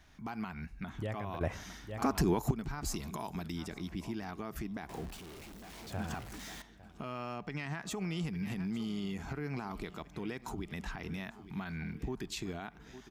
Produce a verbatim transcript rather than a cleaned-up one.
บ้านมันนะก็ก็ถือว่าคุณภาพเสียงก็ออกมาดีจาก อี พี ที่แล้วก็ฟีดแบ็กโอเคนะครับเออเป็นไงฮะช่วงนี้เห็นเห็นมีเรื่องราวเกี่ยวกับตัวเลขโควิดในไทยเนี่ยมันผู้ติดเชื้อ